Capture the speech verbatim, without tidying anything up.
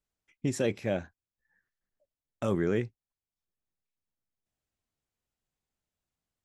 He's like, uh, oh, really?